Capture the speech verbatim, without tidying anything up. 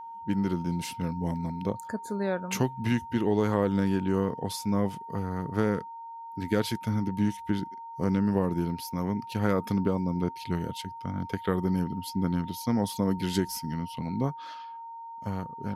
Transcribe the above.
bindirildiğini düşünüyorum bu anlamda. Katılıyorum. Çok büyük bir olay haline geliyor o sınav e, ve gerçekten hani büyük bir önemi var diyelim sınavın ki hayatını bir anlamda etkiliyor gerçekten. Yani tekrar deneyebilir misin, deneyebilirsin ama o sınava gireceksin günün sonunda. Ee, yani